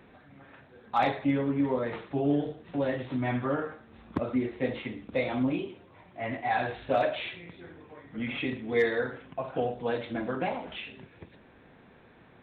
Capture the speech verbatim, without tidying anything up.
I feel you are a full-fledged member of the Ascension family, and as such, you should wear a full-fledged member badge.